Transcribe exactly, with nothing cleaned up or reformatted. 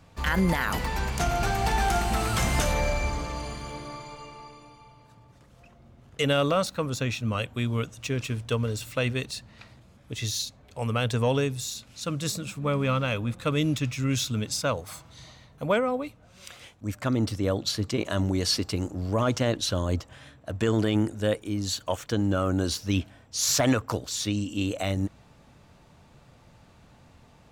And now. In our last conversation, Mike, we were at the Church of Dominus Flevit, which is on the Mount of Olives, some distance from where we are now. We've come into Jerusalem itself. And where are we? We've come into the Old City and we are sitting right outside a building that is often known as the Cenacle, C E N.